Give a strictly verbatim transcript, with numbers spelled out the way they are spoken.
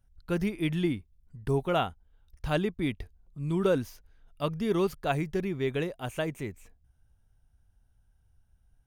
कधी इडली, ढोकळा, थालिपीठ, नूडल्स, अगदी रोज काहीतरी वेगळे असायचेच.